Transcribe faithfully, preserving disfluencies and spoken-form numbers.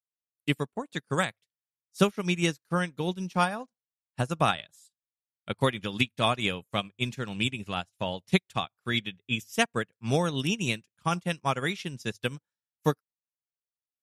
If reports are correct, social media's current golden child has a bias. According to leaked audio from internal meetings last fall, TikTok created a separate, more lenient content moderation system for